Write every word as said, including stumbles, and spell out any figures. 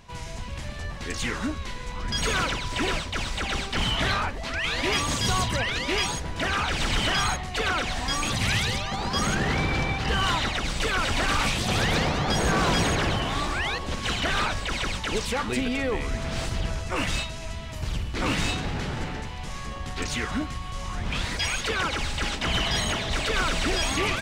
It's your... Stop it! It's up to you! It's your...